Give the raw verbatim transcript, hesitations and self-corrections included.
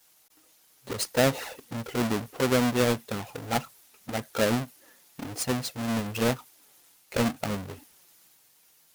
The staff included Program Director Mark McCoy and Sales Manager Ken Albe.